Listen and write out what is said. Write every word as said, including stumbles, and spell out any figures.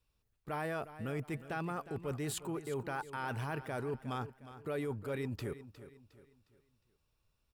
प्राय नैतिकतामा उपदेशको एउटा आधारका रूपमा प्रयोग गरिन्थ्यो।